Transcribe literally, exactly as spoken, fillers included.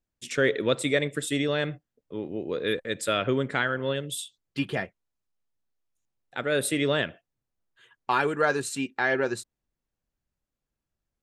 trade. What's he getting for CeeDee Lamb? It's uh, who and Kyron Williams? D K. I'd rather CeeDee Lamb. I would rather see. I'd rather